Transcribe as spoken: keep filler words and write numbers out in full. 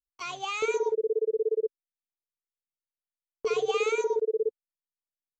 Sayang. Sayang.